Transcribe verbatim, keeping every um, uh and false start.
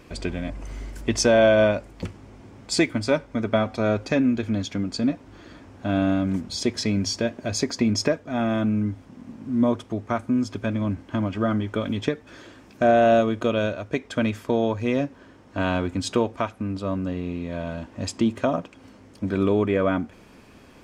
interested in it. It's a sequencer with about uh, ten different instruments in it, um, sixteen step, uh, sixteen step, and multiple patterns depending on how much RAM you've got in your chip. Uh, we've got a, a PIC twenty-four here. Uh, we can store patterns on the uh, S D card. A little audio amp